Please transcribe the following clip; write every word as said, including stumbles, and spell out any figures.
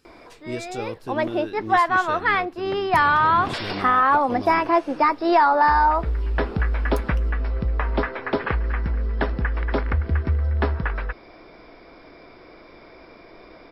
我们请师傅来帮我们换机油。好，我们现在开始加机油喽。